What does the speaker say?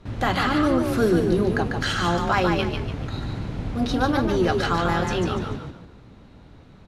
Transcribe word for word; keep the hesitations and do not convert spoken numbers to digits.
แต่ถ้ามึงฝืนอยู่กับเขาไปเนี่ยมึงคิดว่ามันดีกับเขาแล้วจริงเหรอ